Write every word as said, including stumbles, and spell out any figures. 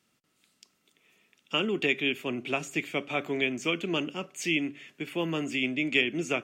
Aludeckel von Plastikverpackungen sollte man abziehen, bevor man sie in den gelben Sack